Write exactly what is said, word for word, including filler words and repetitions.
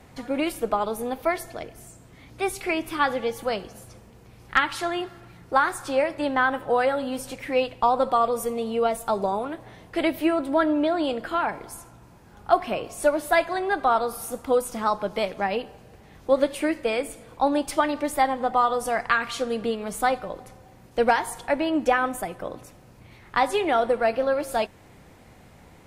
to produce the bottles in the first place. This creates hazardous waste. Actually, last year, the amount of oil used to create all the bottles in the U S alone could have fueled one million cars. Okay, so recycling the bottles is supposed to help a bit, right? Well, the truth is, only twenty percent of the bottles are actually being recycled. The rest are being downcycled. As you know, the regular recycling